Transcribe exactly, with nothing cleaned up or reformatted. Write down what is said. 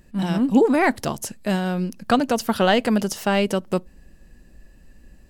Uh, mm-hmm. Hoe werkt dat? Um, kan ik dat vergelijken met het feit dat be-